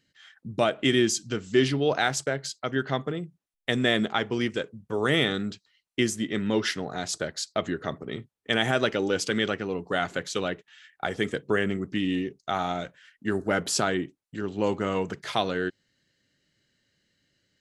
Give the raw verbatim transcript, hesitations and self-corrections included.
but it is the visual aspects of your company. And then I believe that brand is the emotional aspects of your company. And I had like a list, I made like a little graphic. So like, I think that branding would be uh, your website, your logo, the color,